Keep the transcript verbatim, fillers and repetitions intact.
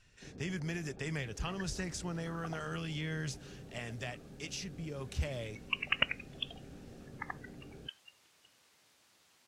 They've admitted that they made a ton of mistakes when they were in their early years and that it should be okay